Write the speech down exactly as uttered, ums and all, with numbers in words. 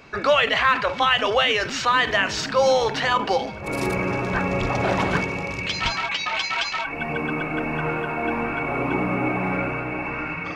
We're going to have to find a way inside that skull temple.